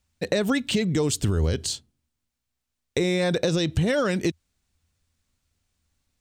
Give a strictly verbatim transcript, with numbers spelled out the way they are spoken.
Every kid goes through it. And as a parent, it